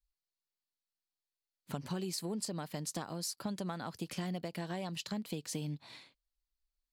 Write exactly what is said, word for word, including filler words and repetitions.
Von Pollys Wohnzimmerfenster aus konnte man auch die kleine Bäckerei am Strandweg sehen.